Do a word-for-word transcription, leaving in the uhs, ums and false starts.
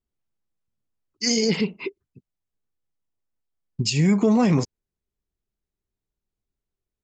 ええじゅうごまん円も